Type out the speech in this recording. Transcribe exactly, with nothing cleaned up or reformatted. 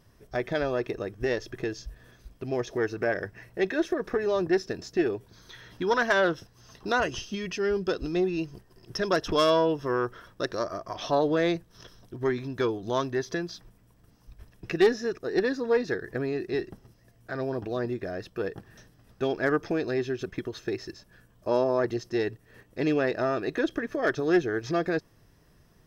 I kind of like it like this because the more squares the better. And it goes for a pretty long distance too. You want to have not a huge room, but maybe ten by twelve or like a, a hallway where you can go long distance. It is, it is a laser. I mean, it, it, I don't want to blind you guys, but don't ever point lasers at people's faces. Oh, I just did. Anyway, um, it goes pretty far. It's a laser. It's not going to...